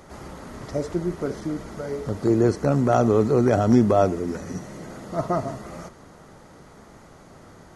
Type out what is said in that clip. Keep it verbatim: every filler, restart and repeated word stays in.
It has to be perceived by... तो तिलस्करण बाद होते होते हम ही बाद हो जाएंगे.